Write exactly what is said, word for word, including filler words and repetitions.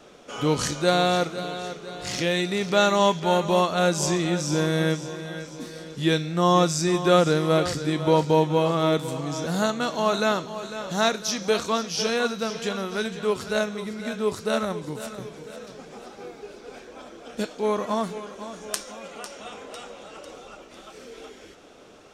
دختر خیلی برا بابا عزیزه، یه نازی داره وقتی با بابا حرف میزه. همه عالم هرچی بخوان شاید دادم کنار، ولی دختر میگه میگه دخترم گفته. به قرآن